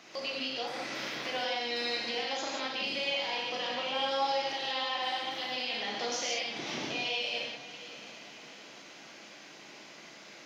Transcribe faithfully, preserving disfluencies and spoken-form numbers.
poquito, pero en llegando a Santa Matilde, ahí por ambos lados está la, la vivienda. Entonces, eh,